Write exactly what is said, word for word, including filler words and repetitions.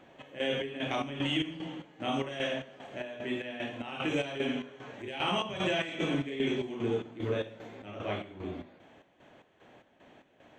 പിന്നെ കമ്മിറ്റിയും നമ്മുടെ പിന്നെ നാട്ടുകാരും ഗ്രാമപഞ്ചായത്തും മുൻകൈയെടുത്തുകൊണ്ട് ഇവിടെ നടപ്പാക്കിക്കൊള്ളുന്നു.